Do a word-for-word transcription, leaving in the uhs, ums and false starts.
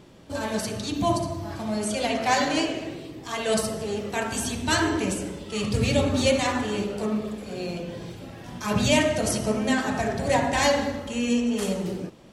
A los equipos, como decía el alcalde, a los eh, participantes que estuvieron bien eh, con, eh, abiertos y con una apertura tal que... Eh,